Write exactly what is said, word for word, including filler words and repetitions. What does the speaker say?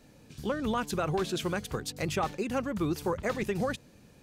Learn lots about horses from experts and shop eight hundred booths for everything horse.